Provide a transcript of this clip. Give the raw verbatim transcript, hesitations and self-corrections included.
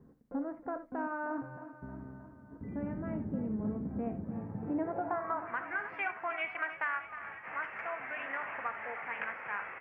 楽しかった。富山駅に戻って源さんのマスの寿司を購入しました。マスとブリの小箱を買いました。